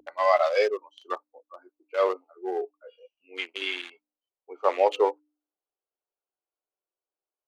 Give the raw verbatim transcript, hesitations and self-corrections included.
se llama Varadero, no sé si lo has, lo has escuchado, es algo eh, muy, muy famoso.